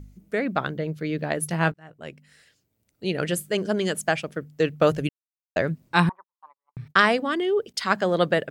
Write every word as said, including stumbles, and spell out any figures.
very bonding for you guys to have that, like, you know, just think something that's special for the both of you. Uh-huh. I want to talk a little bit